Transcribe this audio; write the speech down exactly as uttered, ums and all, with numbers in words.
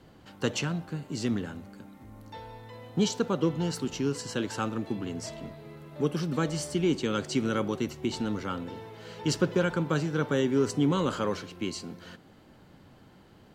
Тачанка и землянка. Нечто подобное случилось и с Александром Кублинским. Вот уже два десятилетия он активно работает в песенном жанре. Из-под пера композитора появилось немало хороших песен.